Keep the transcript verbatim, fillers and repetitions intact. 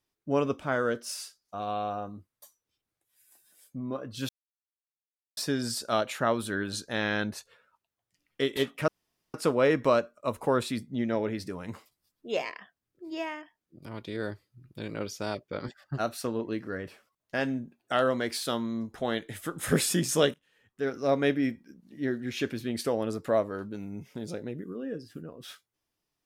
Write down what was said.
one of the pirates um, just his uh, trousers, and it, it cuts away. But of course, he's, you know what he's doing. Yeah, yeah. Oh dear, I didn't notice that. But absolutely great. And Iroh makes some point. First, he's like, "There, uh, maybe your your ship is being stolen," as a proverb, and he's like, "Maybe it really is. Who knows?"